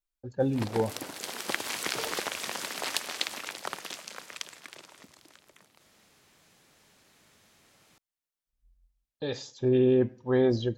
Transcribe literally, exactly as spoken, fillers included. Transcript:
Cerca de Lisboa. Este, pues yo